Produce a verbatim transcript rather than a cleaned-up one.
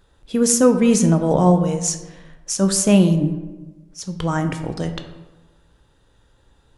He was so reasonable always, so sane, so blindfolded.